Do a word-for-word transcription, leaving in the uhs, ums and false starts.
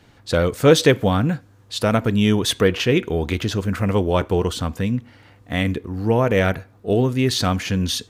So first step one, start up a new spreadsheet or get yourself in front of a whiteboard or something and write out all of the assumptions